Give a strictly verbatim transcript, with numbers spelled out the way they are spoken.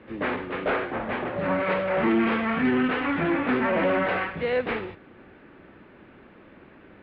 Debbie.